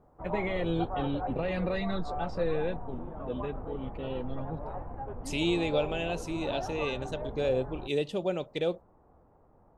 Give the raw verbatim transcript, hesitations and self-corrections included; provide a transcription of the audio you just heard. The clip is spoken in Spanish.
Fíjate que el, el Ryan Reynolds hace de Deadpool, del Deadpool que no nos gusta. Sí, de igual manera sí hace en esa película de Deadpool. Y de hecho, bueno, creo